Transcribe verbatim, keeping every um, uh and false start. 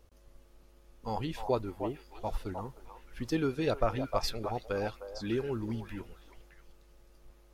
Henri Froidevaux, orphelin, fut élevé à Paris par son grand-père, Léon Louis Buron.